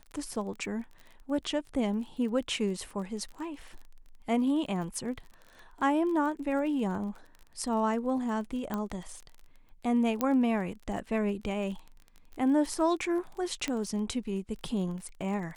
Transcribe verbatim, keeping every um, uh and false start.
the soldier which of them he would choose for his wife. And he answered, I am not very young, so I will have the eldest. And they were married that very day. And the soldier was chosen to be the king's heir.